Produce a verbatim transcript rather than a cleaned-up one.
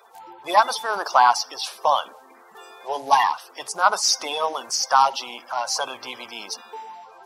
The atmosphere of the class is fun. We'll laugh. It's not a stale and stodgy uh, set of D V Ds.